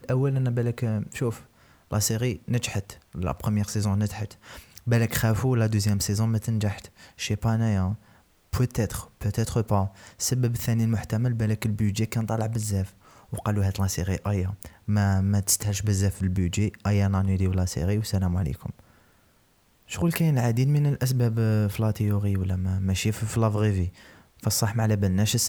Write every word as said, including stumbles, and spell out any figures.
اولا انا بالك شوف لا سيري نجحت لا بروميير سيزون نجحت بالك خافوا لا دوزيام سيزون ما تنجحت شي با انايا بوتيتر بوتيتر با. السبب الثاني المحتمل بالك البيدجي كان طالع بزاف وقالوا هاد لا سيري ايا ما ما تستاهلش بزاف البيدجي ايا نانيديو لا سيري والسلام عليكم. شغل كاين العديد من الاسباب في لا تيوري ولا ما ماشي في لا فري في فالصح ما على بالناش